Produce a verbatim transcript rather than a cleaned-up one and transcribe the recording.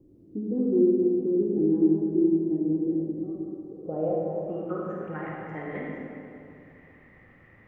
Either way, ensuring a large team presence at the top requires a stable supply of talent.